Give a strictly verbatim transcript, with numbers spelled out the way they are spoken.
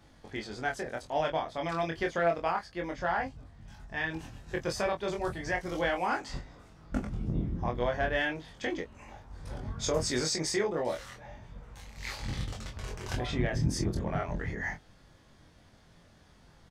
pieces, and that's it. That's all I bought. So I'm going to run the kits right out of the box, give them a try, and if the setup doesn't work exactly the way I want, I'll go ahead and change it. So let's see, is this thing sealed or what? Make sure you guys can see what's going on over here.